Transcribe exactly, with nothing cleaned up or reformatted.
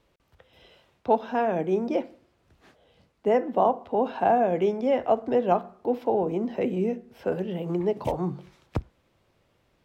På Herlinge. Det var på Herlinge at vi rakk å få inn høyet før regnet kom.